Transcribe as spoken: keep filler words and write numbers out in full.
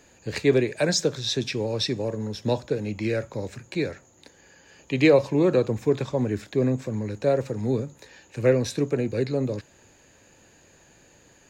gegee die ernstige situasie waarin ons magte in die D R K verkeer. Die D A glo dat om voort te gaan met die vertoning van militêre vermoë, terwyl ons troepe in die buiteland daar